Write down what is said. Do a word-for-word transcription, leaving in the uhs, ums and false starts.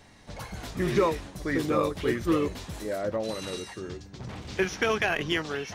You don't. Please don't. Please don't. Yeah, I don't want to know the truth. It's still kind of humorous.